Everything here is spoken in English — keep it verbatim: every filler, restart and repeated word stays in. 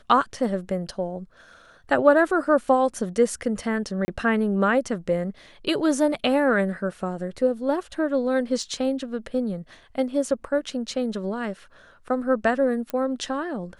ought to have been told that whatever her faults of discontent and repining might have been, it was an error in her father to have left her to learn his change of opinion and his approaching change of life from her better informed child.